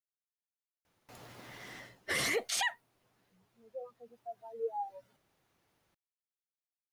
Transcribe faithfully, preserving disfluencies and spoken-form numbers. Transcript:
Não tem uma coisa pra avaliar.